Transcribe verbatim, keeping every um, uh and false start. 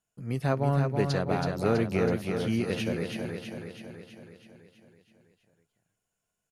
میتوان به جبر ابزار گرافیکی اشاره کرد.